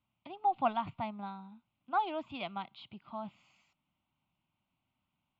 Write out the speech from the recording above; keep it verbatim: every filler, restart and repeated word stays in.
I think more for last time lah now you don't see that much because